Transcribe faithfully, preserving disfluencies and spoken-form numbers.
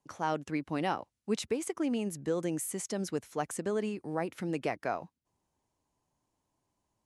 Cloud three point oh, which basically means building systems with flexibility right from the get-go.